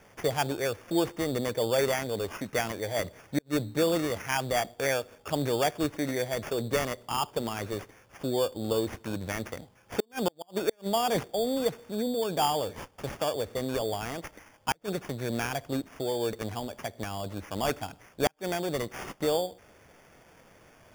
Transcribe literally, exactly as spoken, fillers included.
to have the air forced in to make a right angle to shoot down at your head. You have the ability to have that air come directly through to your head, so again, it optimizes for low-speed venting. So remember, while the Armada is only a few more dollars to start with than the Alliance, I think it's a dramatic leap forward in helmet technology from Icon. You have to remember that it's still